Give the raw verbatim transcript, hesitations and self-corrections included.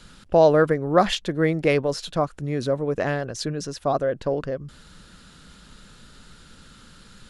Paul Irving rushed to Green Gables to talk the news over with Anne as soon as his father had told him.